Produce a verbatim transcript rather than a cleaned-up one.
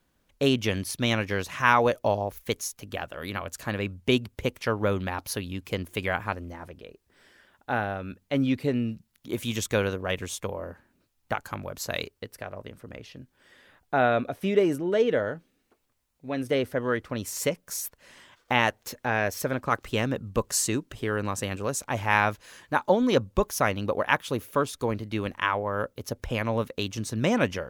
agents, managers, how it all fits together. You know, it's kind of a big picture roadmap so you can figure out how to navigate. Um, and you can, if you just go to the writers store dot com website, it's got all the information. Um, a few days later, Wednesday, February twenty-sixth, at uh, seven o'clock p.m. at Book Soup here in Los Angeles, I have not only a book signing, but we're actually first going to do an hour. It's a panel of agents and managers.